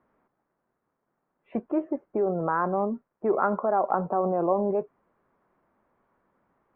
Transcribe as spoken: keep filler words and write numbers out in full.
Ŝi kisis tiun manon, kiu ankoraŭ antaŭnelonge